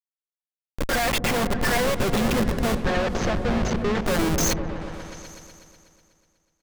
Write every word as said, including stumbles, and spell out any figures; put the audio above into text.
The crash killed the pilot and injured the co-pilot, suffering severe burns.